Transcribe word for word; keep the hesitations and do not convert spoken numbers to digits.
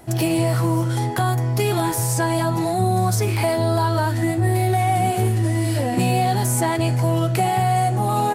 Kiehu kattilassa ja muusi hellalla hymyilee. Mielessäni kulkee